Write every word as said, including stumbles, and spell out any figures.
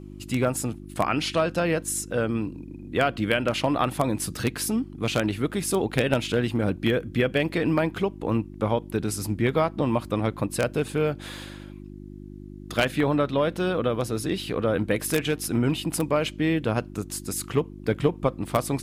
die ganzen Veranstalter jetzt, ähm, ja, die werden da schon anfangen zu tricksen. Wahrscheinlich wirklich so, okay, dann stelle ich mir halt Bier, Bierbänke in meinen Club und behaupte, das ist ein Biergarten und mache dann halt Konzerte für dreihundert, vierhundert Leute oder was weiß ich. Oder im Backstage jetzt in München zum Beispiel, da hat das, das Club, der Club hat ein Fassungs